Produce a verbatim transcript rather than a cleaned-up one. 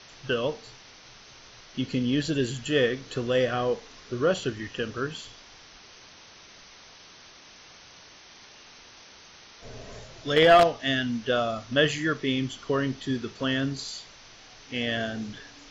built, you can use it as a jig to lay out the rest of your timbers. Lay out and uh, measure your beams according to the plans and